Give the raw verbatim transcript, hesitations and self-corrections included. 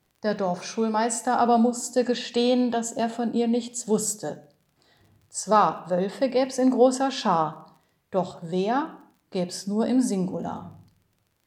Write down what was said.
Der Dorfschulmeister aber musste gestehen, dass er von ihr nichts wusste. Zwar Wölfe gäb's in großer Schar, doch wer gäb's nur im Singular.